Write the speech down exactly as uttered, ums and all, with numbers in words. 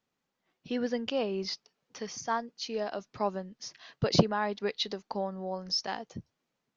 He was engaged to Sanchia of Provence, but she married Richard of Cornwall instead.